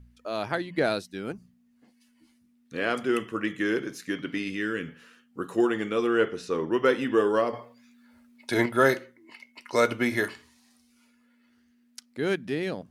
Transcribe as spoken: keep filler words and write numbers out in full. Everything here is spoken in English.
Uh, how are you guys doing? Yeah, I'm doing pretty good. It's good to be here and recording another episode. What about you, bro, Rob? Doing great. Glad to be here. Good deal.